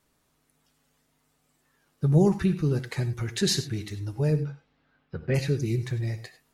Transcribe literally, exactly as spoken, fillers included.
The more people that can participate in the web, the better the Internet